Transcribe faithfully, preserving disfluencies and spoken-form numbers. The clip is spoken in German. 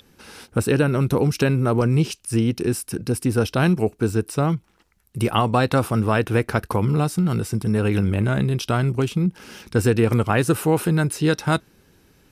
Was er dann unter Umständen aber nicht sieht, ist, dass dieser Steinbruchbesitzer die Arbeiter von weit weg hat kommen lassen, und es sind in der Regel Männer in den Steinbrüchen, dass er deren Reise vorfinanziert hat,